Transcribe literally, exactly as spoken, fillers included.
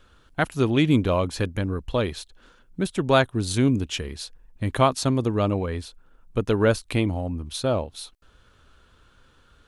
After the leading dogs had been replaced, Mister Black resumed the chase and caught some of the runaways, but the rest came home themselves.